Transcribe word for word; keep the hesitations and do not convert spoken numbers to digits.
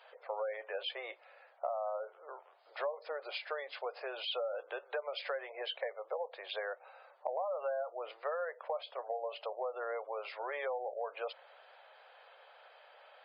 parade as he uh, drove through the streets with his uh, d- demonstrating his capabilities there. A lot of that was very questionable as to whether it was real or just